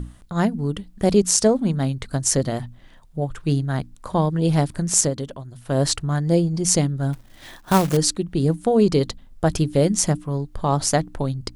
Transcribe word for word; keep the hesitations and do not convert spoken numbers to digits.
I would that it still remained to consider what we might calmly have considered on the first Monday in December, how this could be avoided, but events have rolled past that point,